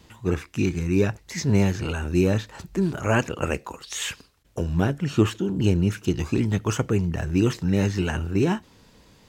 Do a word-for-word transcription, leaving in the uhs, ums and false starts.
δισκογραφική εταιρεία της Νέας Ζηλανδίας, την Rattle Records. Ο Μάικλ Χιούστον γεννήθηκε το χίλια εννιακόσια πενήντα δύο στη Νέα Ζηλανδία